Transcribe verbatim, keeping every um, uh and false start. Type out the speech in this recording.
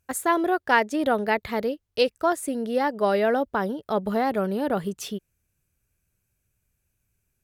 ଆସାମ୍‌ର କାଜିରଙ୍ଗାଠାରେ ଏକଶିଙ୍ଗିଆ ଗୟଳ ପାଇଁ ଅଭୟାରଣ୍ୟ ରହିଛି ।